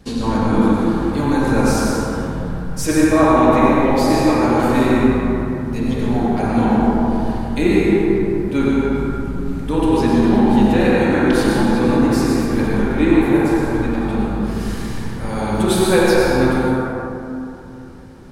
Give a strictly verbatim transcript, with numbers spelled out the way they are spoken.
dans la meute et on la classe. Ces départs ont été compensés par l'arrivée des migrants allemands et de, d'autres émigrants qui étaient eux-mêmes aussi dans des zones annexées, qui pouvaient peupler en fait le département. Euh, de ce fait, on a